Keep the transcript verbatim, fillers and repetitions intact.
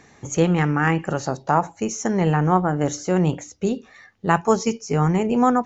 Insieme a Microsoft Office, nella nuova versione X P la posizione di monopolio.